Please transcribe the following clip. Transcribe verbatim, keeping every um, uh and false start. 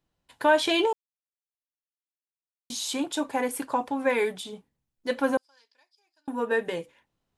Que eu achei lindo. Gente, eu quero esse copo verde. Depois eu falei, pra que que eu não vou beber?